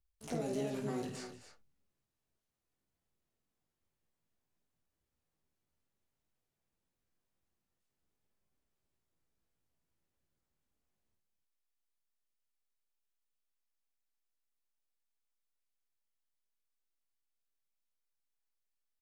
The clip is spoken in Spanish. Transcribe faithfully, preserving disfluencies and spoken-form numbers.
Que me lleve las madres.